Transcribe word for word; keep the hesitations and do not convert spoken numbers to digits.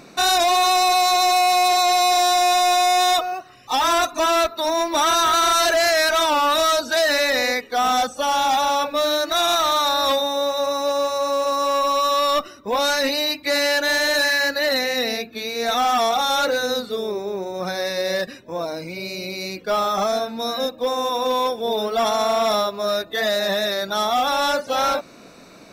आका तुम्हारे रोज़े का सामना हो, वही के रहने की आरज़ू है, वही का हमको गुलाम कहना सब